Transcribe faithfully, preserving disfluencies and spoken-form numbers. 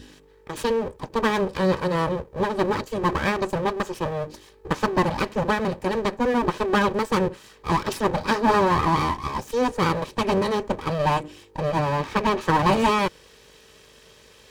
عشان طبعا انا انا معظم وقتي ببقى قاعده في المطبخ عشان بحضر الاكل وبعمل الكلام ده كله. بحب اقعد مثلا اشرب القهوه واسير، فمحتاجه ان انا تبقى الحاجه اللي حواليا